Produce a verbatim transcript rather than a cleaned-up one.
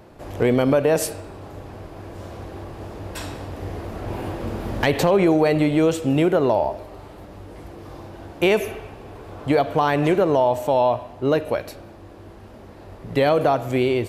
Remember this? I told you when you use Newton's law, if you apply Newton's law for liquid, del dot V is